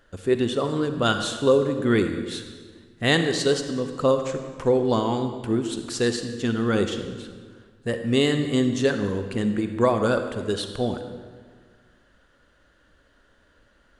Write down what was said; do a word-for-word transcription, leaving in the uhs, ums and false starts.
If it is only by slow degrees and a system of culture prolonged through successive generations that men in general can be brought up to this point.